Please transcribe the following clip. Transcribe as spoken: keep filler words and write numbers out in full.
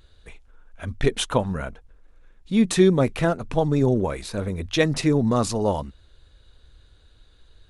and Pip's comrade. You two may count upon me always, having a genteel muzzle on.